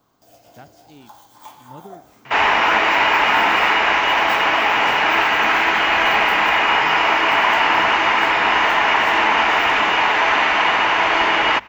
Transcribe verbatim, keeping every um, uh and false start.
That's a another.